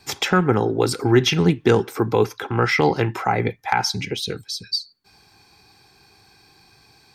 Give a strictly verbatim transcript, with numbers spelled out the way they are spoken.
The terminal was originally built for both commercial and private passenger services.